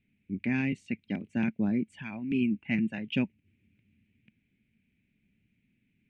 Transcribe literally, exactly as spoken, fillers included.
唔該食油炸鬼炒麵艇仔粥